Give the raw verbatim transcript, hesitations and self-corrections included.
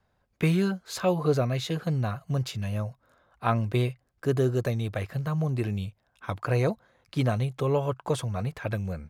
बेयो साव होजानायसो होन्ना मोनथिनायाव आं बे गोदो-गोदायनि बायखोन्दा मन्दिरनि हाबग्रायाव गिनानै दलद गसंनानै थादोंमोन।